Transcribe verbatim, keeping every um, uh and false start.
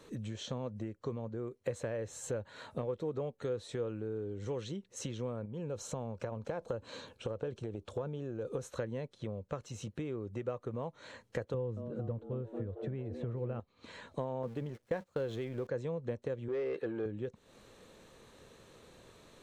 du chant des commandos S A S. Un retour donc sur le jour J, six juin mille neuf cent quarante-quatre. Je rappelle qu'il y avait trois mille Australiens qui ont participé au débarquement. quatorze d'entre eux furent tués ce jour-là. En deux mille quatre, j'ai eu l'occasion d'interviewer le lieutenant